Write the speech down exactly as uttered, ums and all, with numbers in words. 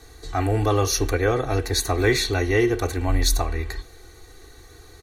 amb un valor superior al que estableix la Llei de Patrimoni Històric.